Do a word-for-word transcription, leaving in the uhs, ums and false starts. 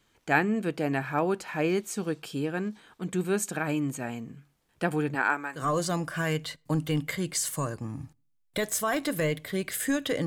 Dann wird deine Haut heil zurückkehren und du wirst rein sein. Da wurde Naaman Grausamkeit und den Kriegsfolgen. Der Zweite Weltkrieg führte in